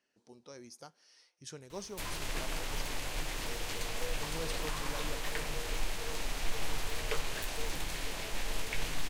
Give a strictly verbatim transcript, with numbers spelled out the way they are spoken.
punto de vista y su negocio.